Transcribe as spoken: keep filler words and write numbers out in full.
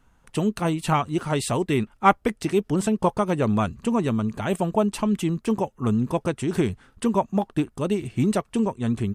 種計策亦係手段，壓迫自己本身國家嘅人民。中國人民解放軍侵佔中國鄰國嘅主權，中國剝奪嗰啲譴責中國人權